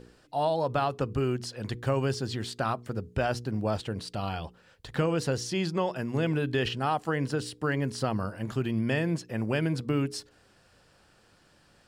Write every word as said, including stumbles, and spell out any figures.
All about the boots, and Tecovas is your stop for the best in Western style. Tecovas has seasonal and limited edition offerings this spring and summer, including men's and women's boots.